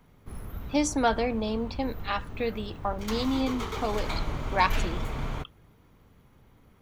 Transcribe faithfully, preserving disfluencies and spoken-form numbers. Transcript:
His mother named him after the Armenian poet Rafi.